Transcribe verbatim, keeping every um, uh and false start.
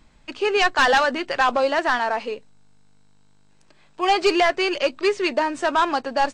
देखील या कालावधीत राबविला जाणार आहे। पुणे जिल्ह्यातील एकवीस विधानसभा मतदार